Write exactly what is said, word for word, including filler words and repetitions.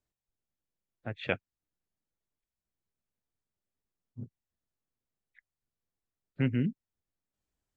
अच्छा। हम्म हम्म।